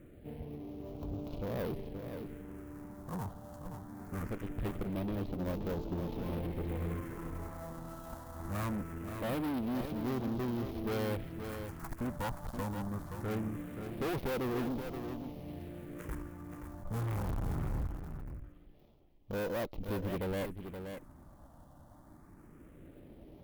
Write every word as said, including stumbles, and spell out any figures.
Right. Oh. I think it's paper money or something like that. Um, I really used to really lose the two bucks on the thing. Those are the reasons. Well, that contributed a lot.